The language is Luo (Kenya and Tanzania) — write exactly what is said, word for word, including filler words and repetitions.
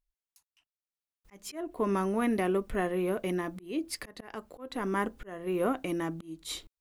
Achiel kuom ang'wen ndalo prariyo en abich kata a kuota mar prariyo en abich.